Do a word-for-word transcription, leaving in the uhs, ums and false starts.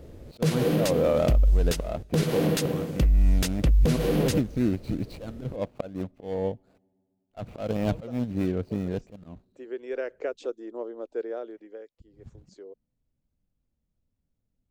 No, da quelle parti. Mm, sì, ci, ci andrò a fargli un po'. A fare a farmi un giro, sì, perché no? Di venire a caccia di nuovi materiali o di vecchi che funzionano.